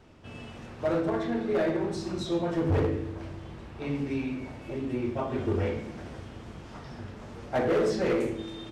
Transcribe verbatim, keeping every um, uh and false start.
But unfortunately, I don't see so much of it in the in the public domain. I dare say